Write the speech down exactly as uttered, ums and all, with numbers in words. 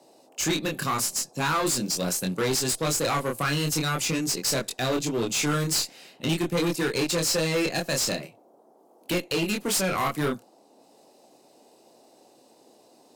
Treatment costs thousands less than braces, plus they offer financing options, accept eligible insurance, and you can pay with your H S A, F S A. Get eighty percent off your